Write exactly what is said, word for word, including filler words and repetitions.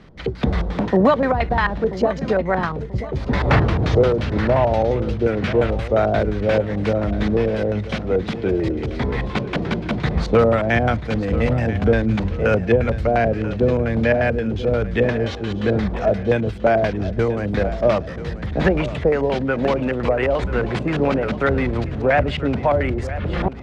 We'll be right back with Judge Joe Brown. First of all, has been identified as having done this. Let's see. Sir Anthony has been identified as doing that, and Sir Dennis has been identified as doing the other. I think he should pay a little bit more than everybody else does, because he's the one that throws these ravishing parties.